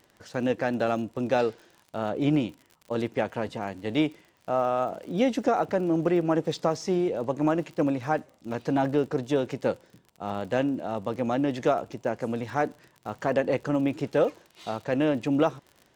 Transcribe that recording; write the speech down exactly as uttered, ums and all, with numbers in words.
dilaksanakan dalam penggal uh, ini oleh pihak kerajaan. Jadi uh, ia juga akan memberi manifestasi uh, bagaimana kita melihat uh, tenaga kerja kita uh, dan uh, bagaimana juga kita akan melihat uh, keadaan ekonomi kita uh, kerana jumlah